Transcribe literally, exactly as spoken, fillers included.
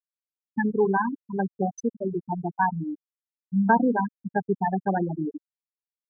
S'enrolà a l'exèrcit del ducat de Parma, on va arribar a capità de cavalleria.